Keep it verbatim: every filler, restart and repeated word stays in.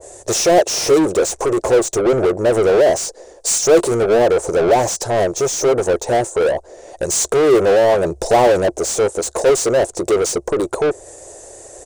The shot shaved us pretty close to windward nevertheless, striking the water for the last time just short of our taffrail, and scurrying along and plowing up the surface close enough to give us a pretty cool...